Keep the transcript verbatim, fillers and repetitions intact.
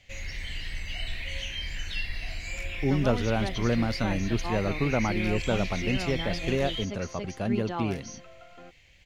Un dels grans problemes en la indústria del programari és la dependència que es crea entre el fabricant i el client.